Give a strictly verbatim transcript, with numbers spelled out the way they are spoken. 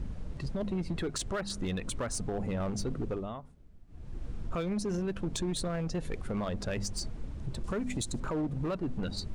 "It is not easy to express the inexpressible," he answered with a laugh. "Holmes is a little too scientific for my tastes. It approaches to cold-bloodedness.